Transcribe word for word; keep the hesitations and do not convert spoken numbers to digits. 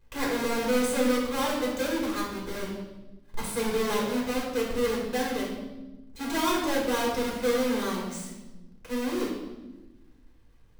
Cat reminded a single cloud that didn't have a blue, a single lightning bolt that could have thunder. To draw their bright and flowing eyes. Can you?